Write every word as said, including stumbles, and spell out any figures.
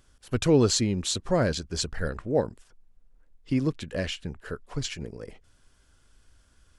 Spatola seemed surprised at this apparent warmth. He looked at Ashton-Kirk questioningly.